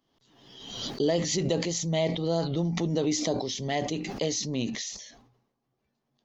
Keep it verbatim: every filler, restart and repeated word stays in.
L'èxit d'aquest mètode d'un punt de vista cosmètic és mixt.